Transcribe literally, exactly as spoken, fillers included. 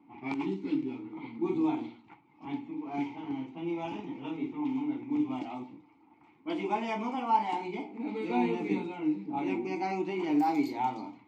બુધવાર શનિવારે ને રવિ સોમ મંગળ બુધવાર આવશે પછી ભલે મંગળવારે આવી જાય એક બે ગાયું થઈ જાય લાવી જાય હાલવા